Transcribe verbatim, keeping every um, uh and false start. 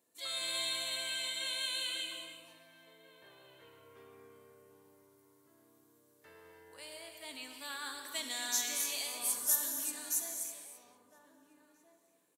With any luck, the night is the music.